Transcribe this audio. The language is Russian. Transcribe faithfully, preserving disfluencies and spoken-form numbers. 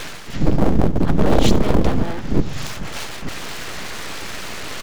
Обычное ТВ.